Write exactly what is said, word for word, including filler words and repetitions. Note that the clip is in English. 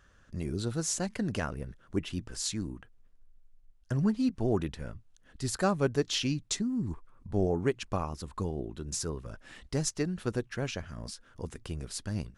news of a second galleon which he pursued, and when he boarded her, discovered that she too bore rich bars of gold and silver, destined for the treasure house of the King of Spain.